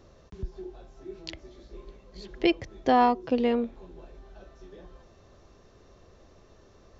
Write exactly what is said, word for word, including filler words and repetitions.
спектакли